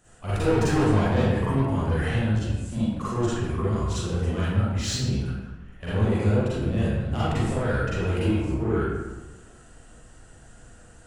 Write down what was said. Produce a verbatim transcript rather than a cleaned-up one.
I tied two of my men to grip on their hands and feet close to the ground so that they might not be seen, and when they got up to the men, not to fire till I gave the word.